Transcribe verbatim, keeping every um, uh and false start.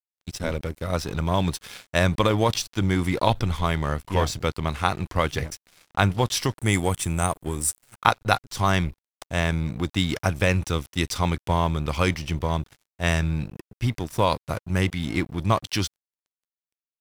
detail about Gaza in a moment. Um, but I watched the movie Oppenheimer, of course, yeah. about the Manhattan Project. Yeah. And what struck me watching that was, at that time, um, with the advent of the atomic bomb and the hydrogen bomb, um, people thought that maybe it would not just